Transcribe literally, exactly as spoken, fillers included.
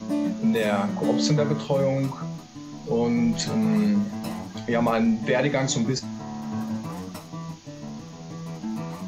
in der Coop-Center-Betreuung und ähm, ja, mein Werdegang so ein bisschen